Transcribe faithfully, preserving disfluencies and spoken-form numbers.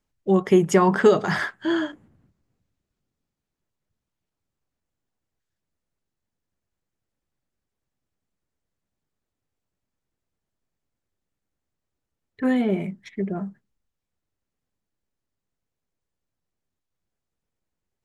我可以教课吧？对，是的。